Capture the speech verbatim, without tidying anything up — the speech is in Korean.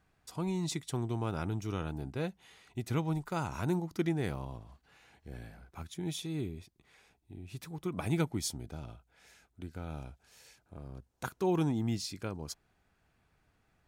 성인식 정도만 아는 줄 알았는데 이 들어보니까 아는 곡들이네요. 예, 박지윤 씨 히트곡들 많이 갖고 있습니다. 우리가 어, 딱 떠오르는 이미지가 뭐